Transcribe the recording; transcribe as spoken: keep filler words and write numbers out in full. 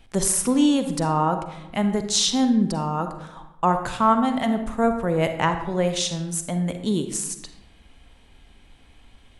The sleeve dog and the chin dog are common and appropriate appellations in the East.